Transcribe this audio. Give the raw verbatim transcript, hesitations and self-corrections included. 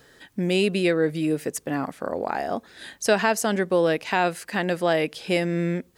maybe a review if it's been out for a while. So have Sandra Bullock, have kind of like him